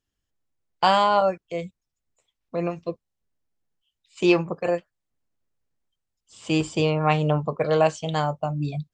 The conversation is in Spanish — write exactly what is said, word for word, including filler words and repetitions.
Ah, ok. Bueno, un poco, sí, un poco, re- sí, sí, me imagino un poco relacionado también.